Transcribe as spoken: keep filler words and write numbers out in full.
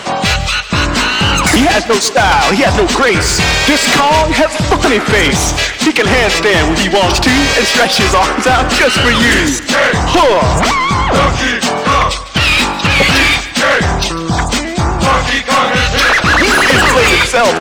He has no style, he has no grace. This Kong has a funny face. He can handstand when he wants to and stretch his arms out just for you. Huh. It's played itself.